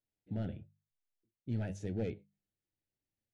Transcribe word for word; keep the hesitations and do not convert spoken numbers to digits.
money. You might say, wait,